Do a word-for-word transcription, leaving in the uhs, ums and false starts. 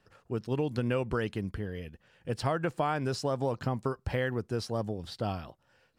with little to no break-in period. It's hard to find this level of comfort paired with this level of style.